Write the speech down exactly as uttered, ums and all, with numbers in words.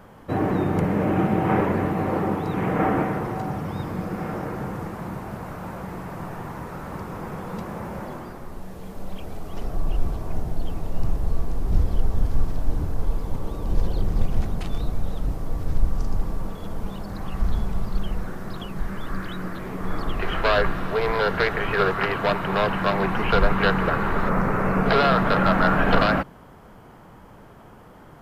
Wind three three zero degrees, one two knots, runway two seven, clear to land. Clear to land, it's fine.